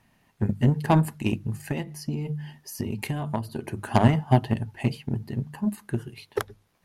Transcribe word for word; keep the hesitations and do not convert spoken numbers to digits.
Im Endkampf gegen Fatih Seker aus der Türkei hatte er Pech mit dem Kampfgericht.